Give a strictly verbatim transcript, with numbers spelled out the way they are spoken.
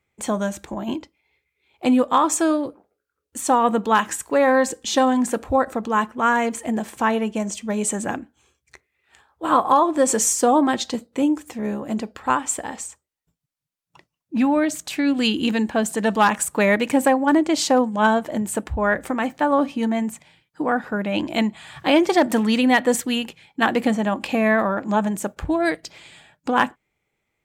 till this point. And you also saw the black squares showing support for Black lives and the fight against racism. Wow, all of this is so much to think through and to process. Yours truly even posted a black square because I wanted to show love and support for my fellow humans who are hurting. And I ended up deleting that this week, not because I don't care or love and support Black,